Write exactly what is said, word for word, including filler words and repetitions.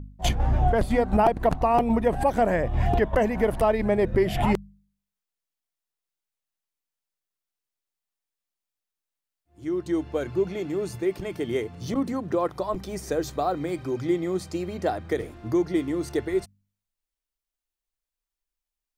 हैसियत नायब कप्तान मुझे फ़ख्र है कि पहली गिरफ्तारी मैंने पेश की। यूट्यूब पर गूगली न्यूज देखने के लिए यूट्यूब डॉट कॉम की सर्च बार में गूगली न्यूज टीवी टाइप करें। गूगली न्यूज के पेज